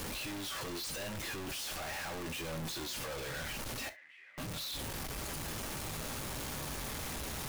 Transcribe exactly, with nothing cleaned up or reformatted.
Hughes was then coached by Howard Jones's brother, Ted Jones.